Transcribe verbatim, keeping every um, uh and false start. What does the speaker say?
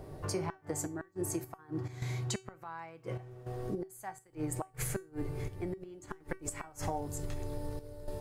to have this emergency fund to provide necessities like food in the meantime for these households.